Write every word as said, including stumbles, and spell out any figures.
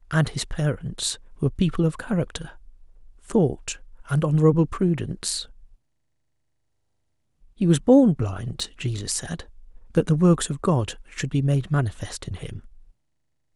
and his parents were people of character, thought, and honourable prudence. He was born blind, Jesus said, that the works of God should be made manifest in him.